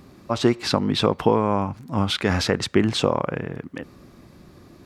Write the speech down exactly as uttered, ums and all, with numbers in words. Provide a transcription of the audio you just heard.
også ikke, som vi så prøver at skal have sat i spil. Så, øh, men